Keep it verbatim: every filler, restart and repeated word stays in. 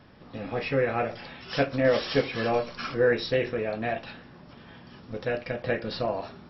And I'll show you how to cut narrow strips without very safely on that with that cut type of saw.